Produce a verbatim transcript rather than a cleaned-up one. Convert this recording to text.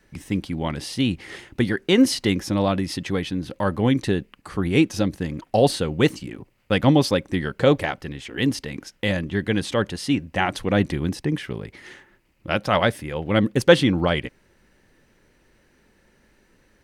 you think you want to see. But your instincts in a lot of these situations are going to create something also with you. Like almost like your co-captain is your instincts, and you're going to start to see that's what I do instinctually. That's how I feel when I'm, especially in writing.